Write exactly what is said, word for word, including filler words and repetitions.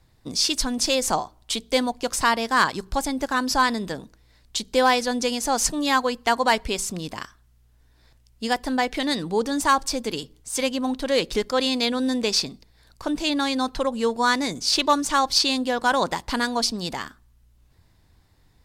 시 전체에서 쥐떼 목격 사례가 육 퍼센트 감소하는 등 쥐떼와의 전쟁에서 승리하고 있다고 발표했습니다. 이 같은 발표는 모든 사업체들이 쓰레기 봉투를 길거리에 내놓는 대신 컨테이너에 넣도록 요구하는 시범 사업 시행 결과로 나타난 것입니다.